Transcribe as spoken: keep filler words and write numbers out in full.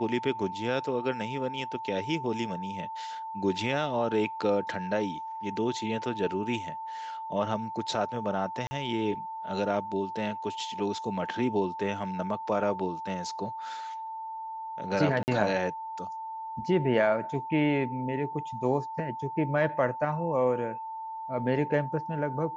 होली पे गुजिया तो अगर नहीं बनी है तो क्या ही होली मनी है। गुजिया और एक अ, ठंडाई, ये दो चीजें तो जरूरी हैं। और हम कुछ साथ में बनाते हैं ये। अगर आप बोलते हैं, कुछ लोग इसको मठरी बोलते हैं, हम नमक पारा बोलते हैं इसको, अगर जी हाँ, आपने जी हाँ। खाया है तो। जी भैया, चूंकि मेरे कुछ दोस्त हैं, चूंकि मैं पढ़ता हूँ और अ, मेरे कैंपस में लगभग